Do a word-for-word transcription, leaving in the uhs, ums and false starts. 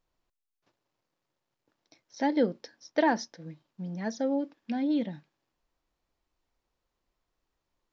Салют, здравствуй, меня зовут Наира.